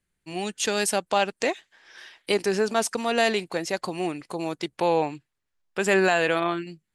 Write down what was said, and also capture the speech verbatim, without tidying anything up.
mucho esa parte. Entonces es más como la delincuencia común, como tipo, pues el ladrón.